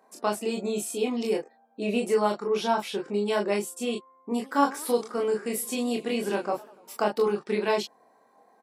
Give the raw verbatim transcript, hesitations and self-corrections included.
последние семь лет и видела окружавших меня гостей не как сотканных из теней призраков, в которых превращались